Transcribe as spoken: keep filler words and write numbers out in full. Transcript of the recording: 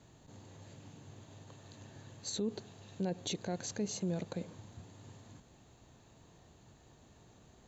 суд над чикагской семеркой